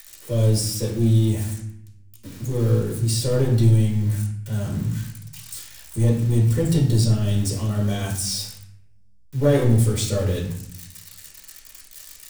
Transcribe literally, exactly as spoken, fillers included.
was that we were we started doing um, we had we had printed designs on our mats right when we first started,